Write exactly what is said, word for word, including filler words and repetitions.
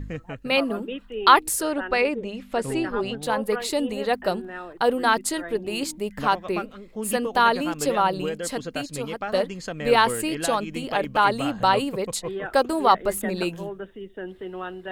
ਮੈਨੂੰ ਅੱਠ ਸੌ ਰੁਪਏ, ਦੀ ਫਸੀ ਹੋਈ ਟ੍ਰਾਂਜੈਕਸ਼ਨ ਦੀ ਰਕਮ ਅਰੁਣਾਚਲ ਪ੍ਰਦੇਸ਼ ਦੇ ਖਾਤੇ ਸੰਤਾਲੀ ਚਵਾਲੀ ਛੱਤੀ ਚੁਹੱਤਰ ਬਿਆਸੀ ਚੌਂਤੀ ਅੜਤਾਲੀ ਬਾਈ ਵਿੱਚ ਕਦੋਂ ਵਾਪਸ ਮਿਲੇਗੀ?